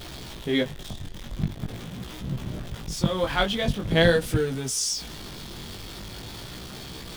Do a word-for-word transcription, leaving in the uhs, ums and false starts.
Here you go. So, how'd you guys prepare for this